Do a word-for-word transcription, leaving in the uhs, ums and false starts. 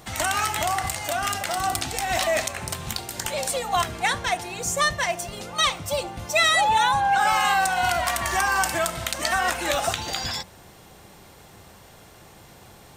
一起往两百级、三百级迈进，加油！加油！加油！